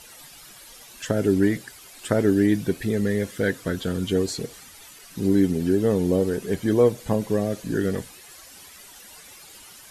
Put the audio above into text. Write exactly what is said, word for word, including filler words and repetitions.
Try to read, try to read The P M A Effect by John Joseph. Believe me, you're going to love it. If you love punk rock, you're going to